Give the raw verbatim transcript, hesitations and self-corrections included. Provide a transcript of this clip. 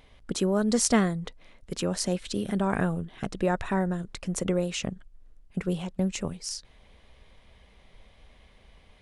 but you will understand that your safety and our own had to be our paramount consideration, and we had no choice.